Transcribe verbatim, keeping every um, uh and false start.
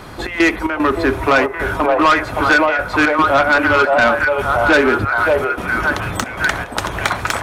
year commemorative play, and would like to present that to uh, Andy Miller's now. David.